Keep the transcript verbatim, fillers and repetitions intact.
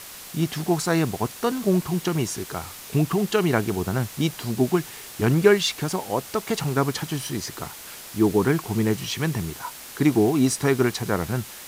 이 두 곡 사이에 뭐 어떤 공통점이 있을까? 공통점이라기보다는 이 두 곡을 연결시켜서 어떻게 정답을 찾을 수 있을까? 요거를 고민해 주시면 됩니다. 그리고 이스터에그를 찾아라는